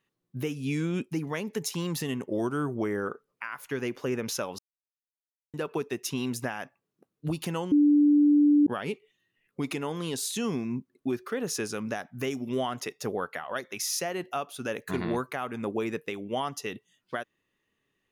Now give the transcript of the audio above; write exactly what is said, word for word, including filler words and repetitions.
they use they rank the teams in an order where after they play themselves, end up with the teams that we can only right. We can only assume with criticism that they want it to work out, right? They set it up so that it could mm-hmm. work out in the way that they wanted. Rather,